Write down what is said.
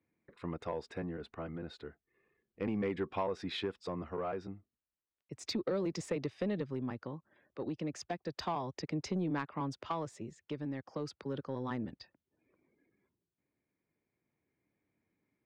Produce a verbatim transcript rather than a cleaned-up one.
from Attal's tenure as Prime Minister. Any major policy shifts on the horizon? It's too early to say definitively, Michael, but we can expect Attal to continue Macron's policies given their close political alignment.